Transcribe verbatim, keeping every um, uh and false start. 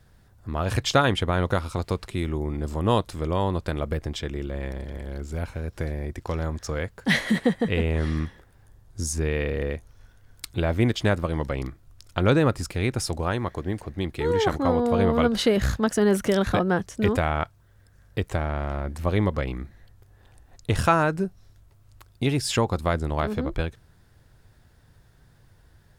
המערכת שתיים, שבה אני לוקח החלטות כאילו נבונות, ולא נותן לבטן שלי לזה, אחרת הייתי כל היום צועק. זה להבין את שני הדברים הבאים. אני לא יודע אם את תזכרי את הסוגריים הקודמים קודמים, כי היו לי שם כמה דברים, אבל... נמשיך, מקסימום נזכיר לך עוד מעט, נו. את הדברים הבאים. אחד, איריס שור כתבה את זה נורא יפה בפרק.